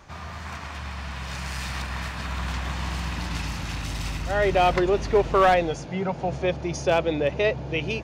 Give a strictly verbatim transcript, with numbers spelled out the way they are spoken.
All right, Aubrey, let's go for riding this beautiful fifty-seven. The hit, the heat